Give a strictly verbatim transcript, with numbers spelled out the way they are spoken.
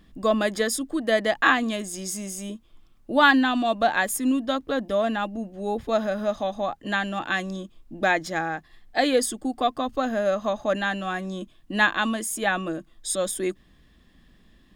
Gɔmedzesukudede anye zizizi, woana mɔ be asinudɔ kple dɔwɔna bubuwo ƒe hehexɔxɔ nanɔ anyi gbadzaa, eye sukukɔkɔ ƒe hehexɔxɔ nanɔ anyi na ame sia ame sɔsɔe.